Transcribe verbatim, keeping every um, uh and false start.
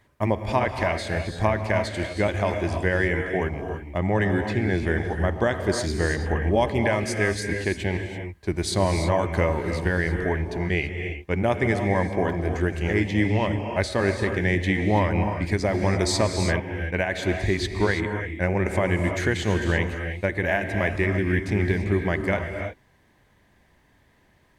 I'm a podcaster, and to podcasters, gut health is very important. My morning routine is very important. My breakfast is very important. Walking downstairs to the kitchen to the song Narco is very important to me. But nothing is more important than drinking A G one. I started taking A G one because I wanted a supplement that actually tastes great, and I wanted to find a nutritional drink that I could add to my daily routine to improve my gut